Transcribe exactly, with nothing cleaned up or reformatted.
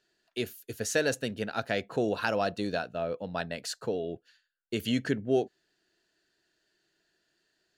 If if a seller's thinking, okay, cool, how do I do that though on my next call? If you could walk